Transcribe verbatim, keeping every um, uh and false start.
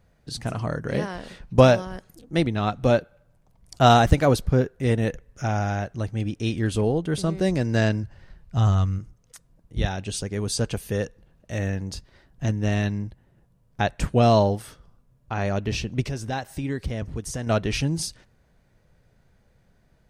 is kind of hard, right? Yeah, but maybe not. But uh, I think I was put in it at like maybe eight years old or something. Mm-hmm. And then, um, yeah, just like it was such a fit. And, and then at twelve, I auditioned because that theater camp would send auditions